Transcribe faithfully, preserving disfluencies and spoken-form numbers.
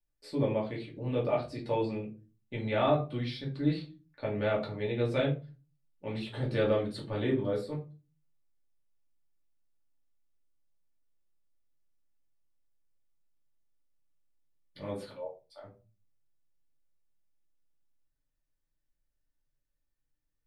So, dann mache ich hundertachtzigtausend im Jahr durchschnittlich. Kann mehr, kann weniger sein. Und ich könnte ja damit super leben, weißt du? Ja, das kann auch sein.